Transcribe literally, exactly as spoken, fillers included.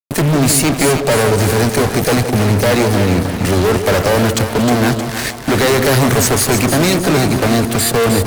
Este municipio, para los diferentes hospitales comunitarios en rigor para todas nuestras comunas, lo que hay acá es un refuerzo de equipamiento. Los equipamientos son